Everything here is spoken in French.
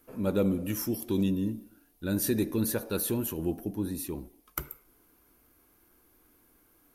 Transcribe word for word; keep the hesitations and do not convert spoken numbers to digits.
Madame Dufour-Tonini, lancer des concertations sur vos propositions.